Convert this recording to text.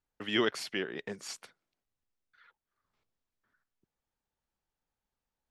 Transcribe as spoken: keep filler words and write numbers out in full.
have you experienced?